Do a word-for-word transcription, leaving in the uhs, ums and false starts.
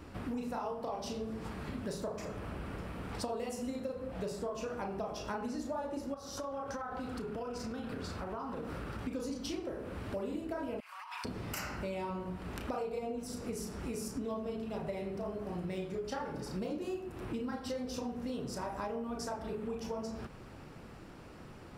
without touching the structure. So let's leave the, the structure untouched. And this is why this was so attractive to policymakers around it, because it's cheaper, politically and Um, but again, it's, it's, it's not making a dent on, on major challenges. Maybe it might change some things. I, I don't know exactly which ones.